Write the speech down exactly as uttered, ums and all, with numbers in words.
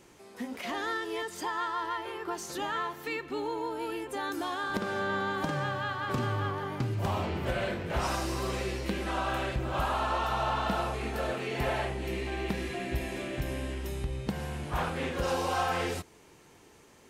Yn caniatáu gwastraffu bwyd a mai. Ond yn ganrwydd unau'n glaf i dy rieni, ac mi glywais